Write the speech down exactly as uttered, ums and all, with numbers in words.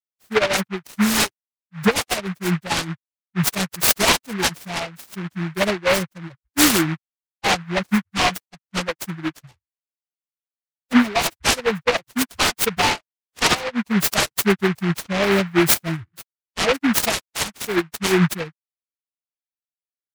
feel like if you get everything done, you start distracting yourself so you can get away from the feeling of what he calls a productivity trap. In the last part of his book, he talks about how we can start taking control of these things, how we can start actually getting to